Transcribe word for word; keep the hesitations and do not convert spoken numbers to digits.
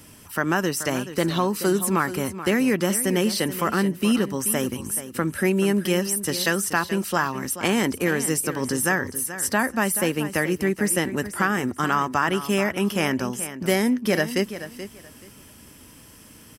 For Mother's Day, then Whole Foods Market. They're your destination for unbeatable savings. From premium gifts to show-stopping flowers and irresistible desserts. Start by saving thirty-three percent with Prime on all body care and candles. Then get a fifty.